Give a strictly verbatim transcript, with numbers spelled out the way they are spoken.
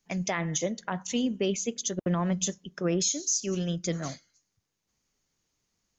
and tangent are three basic trigonometric equations you'll need to know.